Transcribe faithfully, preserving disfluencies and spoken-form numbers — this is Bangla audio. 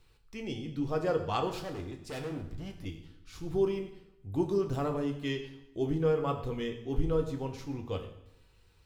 তিনি দু হাজার বারো সালে চ্যানেল ভিতে শুভঋণ গুগল ধারাবাহিকে অভিনয়ের মাধ্যমে অভিনয় জীবন শুরু করেন।